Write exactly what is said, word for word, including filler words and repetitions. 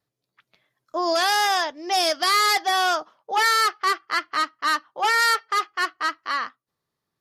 ¡Oh, nevado! ¡Uajajaja! ¡Uajajaja!